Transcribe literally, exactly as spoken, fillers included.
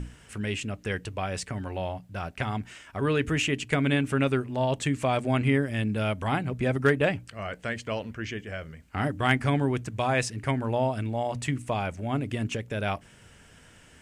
information up there at tobias comer law dot com. I really appreciate you coming in for another Law two fifty-one here. And, uh, Brian, hope you have a great day. All right. Thanks, Dalton. Appreciate you having me. All right. Brian Comer with Tobias and Comer Law and Law two fifty-one. Again, check that out.